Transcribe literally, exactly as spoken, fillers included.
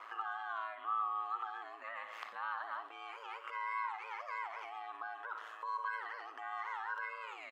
வாழும்